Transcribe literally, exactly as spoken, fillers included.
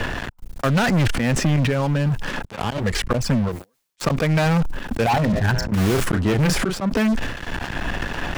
Are not you fancying, gentlemen, that I am expressing remorse for something now? That I am asking your forgiveness for something?